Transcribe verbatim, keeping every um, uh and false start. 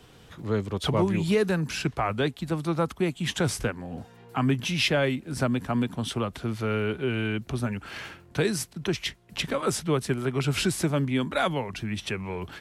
we Wrocławiu. To był jeden przypadek i to w dodatku jakiś czas temu. A my dzisiaj zamykamy konsulat w y, Poznaniu. To jest dość ciekawa sytuacja, dlatego że wszyscy wam biją brawo oczywiście, bo